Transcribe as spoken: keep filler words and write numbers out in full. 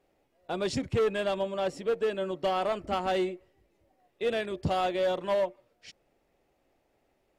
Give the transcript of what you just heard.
ama shirkeenna ama munaasabadeennu daaran tahay inaynu taageerno